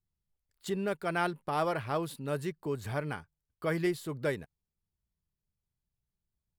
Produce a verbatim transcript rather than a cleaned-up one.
Chinnakanal powerhouse नजिकको झरना कहिल्यै सुक्दैन।